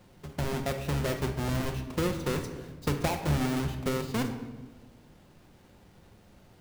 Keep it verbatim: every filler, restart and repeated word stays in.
an infection that is managed courses. So tap on manage courses.